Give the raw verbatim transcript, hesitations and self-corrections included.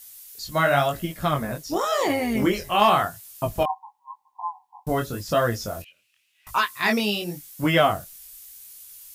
Smart Alecky comments. What? We are a f- Unfortunately, sorry, Sasha. I, I mean... We are.